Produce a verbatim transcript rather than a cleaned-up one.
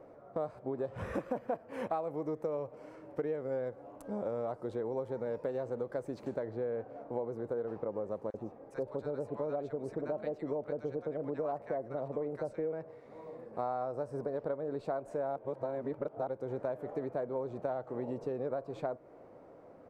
Ah, bude, ale budú to príjemné, akože uložené peniaze do kasičky, takže vôbec mi to nerobí problém zaplatiť. Cez počas sme si povedali, že musíme dať tretí gól, pretože to nebude ľahké, ak náhodou inkasujeme. A zase sme nepremenili šance a postaneme vyprtá, pretože tá efektivita je dôležitá, ako vidíte, nedáte šancu.